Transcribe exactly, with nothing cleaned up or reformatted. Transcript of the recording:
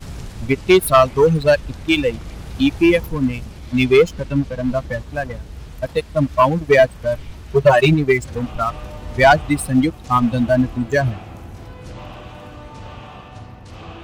ਵਿੱਤੀ ਸਾਲ ਦੋ ਹਜ਼ਾਰ ਇੱਕੀ ਲਈ ਈ ਪੀ ਐਫ ਓ ਨੇ ਨਿਵੇਸ਼ ਖਤਮ ਕਰਨ ਦਾ ਫੈਸਲਾ ਲਿਆ ਅਤੇ ਕੰਪਾਊਂਡ ਵਿਆਜ ਦਰ ਉਧਾਰੀ ਨਿਵੇਸ਼ ਤੋਂ ਪ੍ਰਾਪਤ ਵਿਆਜ ਦੀ ਸੰਯੁਕਤ ਆਮਦਨ ਦਾ ਨਤੀਜਾ ਹੈ।